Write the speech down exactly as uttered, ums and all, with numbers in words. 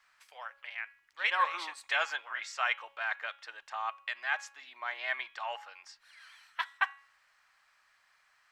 for it, man. Raider you know who doesn't recycle back up to the top, and that's the Miami Dolphins.